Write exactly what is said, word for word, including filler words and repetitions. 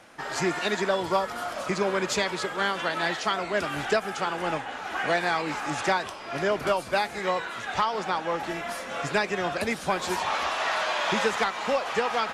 See his energy levels up. He's going to win the championship rounds right now. He's trying to win them. He's definitely trying to win them right now. He's, he's got Manel Bell backing up. His power's not working. He's not getting off any punches. He just got caught. Dale Brown